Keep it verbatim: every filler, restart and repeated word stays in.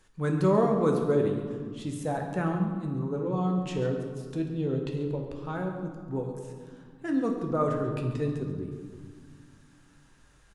When Dora was ready, she sat down in the little armchair that stood near a table piled with books and looked about her contentedly.